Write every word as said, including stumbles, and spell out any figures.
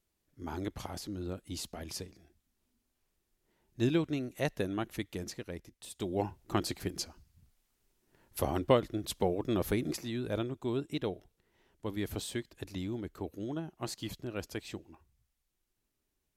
Mange pressemøder i Spejlsalen. Nedlukningen af Danmark fik ganske rigtigt store konsekvenser. For håndbolden, sporten og foreningslivet er der nu gået et år, hvor vi har forsøgt at leve med corona og skiftende restriktioner.